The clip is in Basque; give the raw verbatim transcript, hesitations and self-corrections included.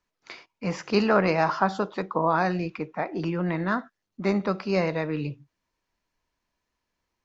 Ezki-lorea jasotzeko ahalik eta ilunena den tokia erabili.